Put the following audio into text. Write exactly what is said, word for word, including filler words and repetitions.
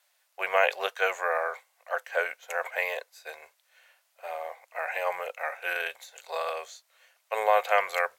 we might look over our, our coats and our pants and uh, our helmet, our hoods, and gloves. But a lot of times our